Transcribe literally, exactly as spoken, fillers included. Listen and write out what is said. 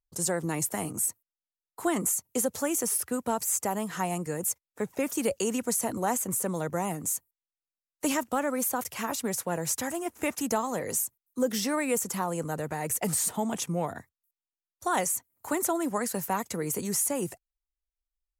deserve nice things. Quince is a place to scoop up stunning high-end goods for fifty to eighty percent less than similar brands. They have buttery soft cashmere sweaters starting at fifty dollars, luxurious Italian leather bags, and so much more. Plus, Quince only works with factories that use safe